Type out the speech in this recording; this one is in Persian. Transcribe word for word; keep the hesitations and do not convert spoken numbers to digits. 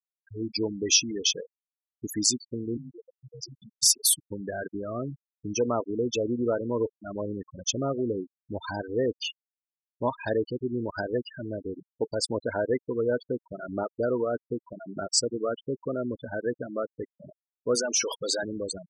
جنبشی بشه. تو فیزیک خوندیم سکون در بیان. اینجا مقوله جدیدی برای ما راهنمایی میکنه. چه مقوله‌ای؟ محرک. ما حرکت بی محرک هم نداریم. خب پس متحرک رو باید فکر کنم، مبدا رو باید فکر کنم، مقصد رو باید فکر کنم، متحرک هم باید فکر کنم. بازم شخ بزنیم بازم